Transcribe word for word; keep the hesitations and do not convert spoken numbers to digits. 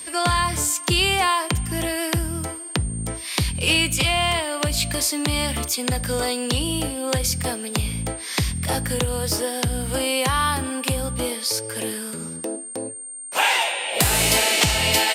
Глазки открыл, и девочка смерти наклонилась ко мне, как розовый ангел без крыл.